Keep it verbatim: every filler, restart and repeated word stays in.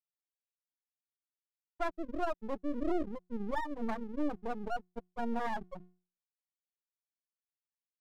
Вас играл в эту игру, если я не могу добраться к Канаде.